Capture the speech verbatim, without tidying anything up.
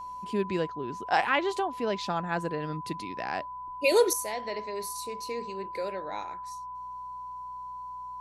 he would be like lose. I, I just don't feel like Sean has it in him to do that. Caleb said that if it was two two, he would go to Rox.